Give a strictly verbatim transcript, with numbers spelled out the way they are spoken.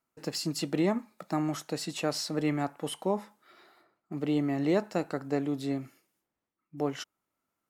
Это в сентябре, потому что сейчас время отпусков, время лета, когда люди больше